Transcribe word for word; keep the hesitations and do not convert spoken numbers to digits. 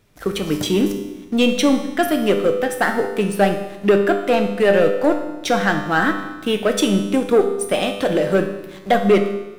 không trăm mười chín, nhìn chung các doanh nghiệp hợp tác xã hộ kinh doanh được cấp tem quy rờ code cho hàng hóa thì quá trình tiêu thụ sẽ thuận lợi hơn. Đặc biệt,